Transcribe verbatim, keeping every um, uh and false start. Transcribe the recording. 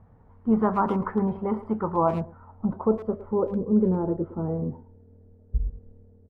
Dieser war dem König lästig geworden und kurz davor in Ungnade gefallen.